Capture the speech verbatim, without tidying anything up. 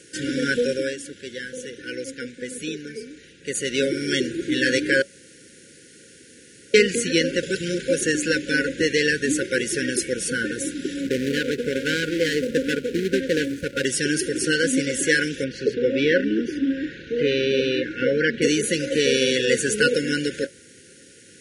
sino a todo eso que yace, a los campesinos, que se dio en, en la década. El siguiente pues, no, pues es la parte de las desapariciones forzadas. Venir a recordarle a este partido que las desapariciones forzadas iniciaron con sus gobiernos, que ahora que dicen que les está tomando por